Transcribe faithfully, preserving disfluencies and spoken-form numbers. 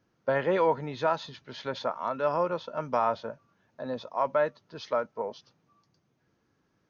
Bij reorganisaties beslissen aandeelhouders en bazen en is arbeid de sluitpost.